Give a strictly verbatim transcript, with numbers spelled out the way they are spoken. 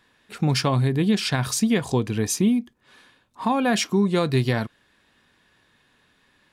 مشاهده شخصی خود رسید، حالش گویا دگر